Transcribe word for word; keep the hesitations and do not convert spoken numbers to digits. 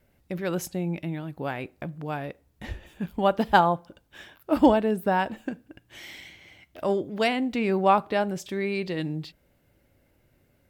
If you're listening and you're like, wait, what, what the hell? What is that? When do you walk down the street and